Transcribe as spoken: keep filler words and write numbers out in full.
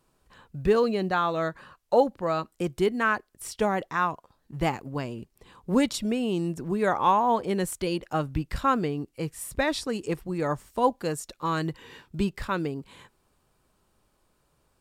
billion dollar Oprah, it did not start out that way, which means we are all in a state of becoming, especially if we are focused on becoming.